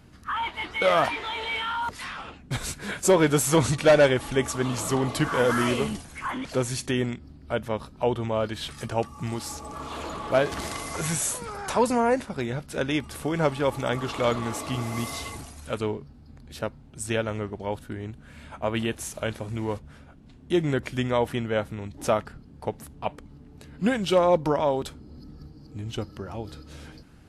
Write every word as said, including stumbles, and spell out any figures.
Ah. Sorry, das ist so ein kleiner Reflex, wenn ich so einen Typ erlebe, dass ich den einfach automatisch enthaupten muss. Weil es ist tausendmal einfacher, ihr habt es erlebt. Vorhin habe ich auf ihn eingeschlagen, es ging nicht. Also, ich habe sehr lange gebraucht für ihn. Aber jetzt einfach nur irgendeine Klinge auf ihn werfen und zack, Kopf ab. Ninja Braut. Ninja Braut.